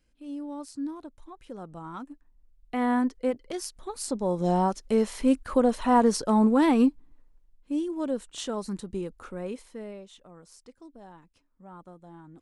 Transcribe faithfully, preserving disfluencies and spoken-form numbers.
He was not a popular bug, and it is possible that if he could have had his own way, he would have chosen to be a crayfish or a stickleback rather than